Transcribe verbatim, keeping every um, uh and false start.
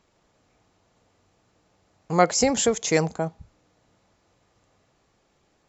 максим шевченко